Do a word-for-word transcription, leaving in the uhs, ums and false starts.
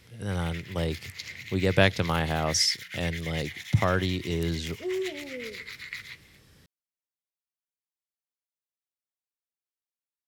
and on, like, we get back to my house, and, like, party is...